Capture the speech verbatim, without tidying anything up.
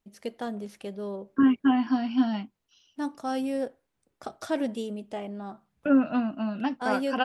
見つけたんですけど、はいはいはいはい。なんかああいうカ、カルディみたいな、うんうんうん。なんかああいう